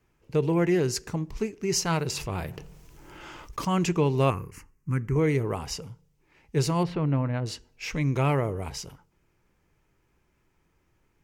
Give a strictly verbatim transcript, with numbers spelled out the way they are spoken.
The Lord is completely satisfied. Conjugal love, Madhurya Rasa, is also known as Sringara Rasa.